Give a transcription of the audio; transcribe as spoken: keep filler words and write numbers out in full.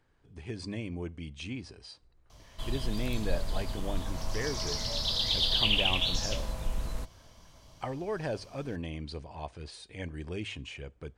his name would be Jesus. It is a name that, like the one who bears it, has come down from heaven. Our Lord has other names of office and relationship, but